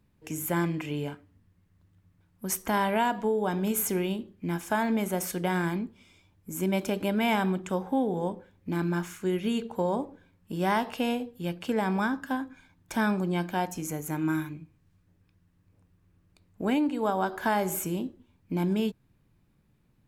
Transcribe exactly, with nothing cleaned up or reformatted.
Alexandria. Ustaarabu wa Misri na falme za Sudan zimetegemea mto huo na mafuriko yake ya kila mwaka tangu nyakati za zamani. Wengi wa wakazi na miji